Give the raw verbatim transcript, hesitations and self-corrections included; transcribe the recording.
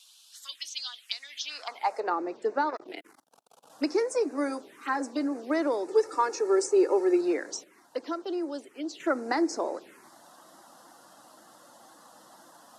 focusing on energy and economic development. McKinsey Group has been riddled with controversy over the years. The company was instrumental